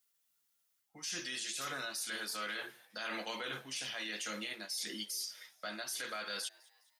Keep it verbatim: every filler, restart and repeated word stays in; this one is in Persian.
هوش دیجیتال نسل هزاره در مقابل هوش هیجانی نسل ایکس و نسل بعد از